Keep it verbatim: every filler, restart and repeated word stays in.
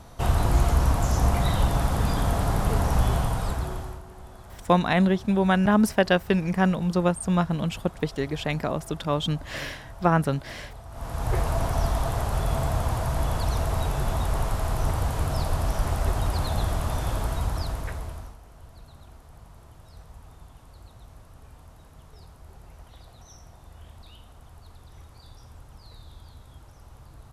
Form einrichten, wo man Namensvetter finden kann, um sowas zu machen und Schrottwichtelgeschenke auszutauschen. Wahnsinn.